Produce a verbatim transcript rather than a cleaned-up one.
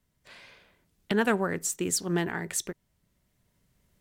In other words, these women are experiencing